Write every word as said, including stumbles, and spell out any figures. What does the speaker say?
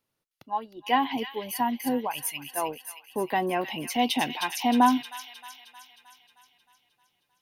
我而家喺半山區圍城道，附近有停車場泊車嗎？